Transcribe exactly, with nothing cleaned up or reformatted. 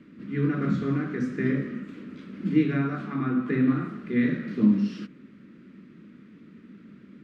I una persona que esté lligada amb el tema que doncs,